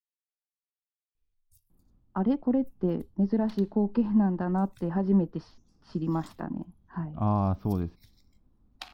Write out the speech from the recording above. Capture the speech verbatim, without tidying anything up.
あれ、これって珍しい光景なんだなって初めてし知りましたね。はい。ああ、そうです。